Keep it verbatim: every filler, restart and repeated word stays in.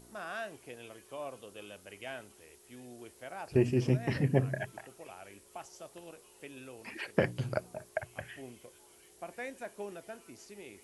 ma anche nel ricordo del brigante più efferato, sì, sì, sì. ma anche più popolare, il passatore Pelloni, appunto. Partenza con tantissimi